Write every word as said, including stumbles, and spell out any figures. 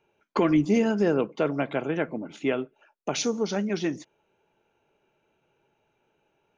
Con idea de adoptar una carrera comercial, pasó dos años en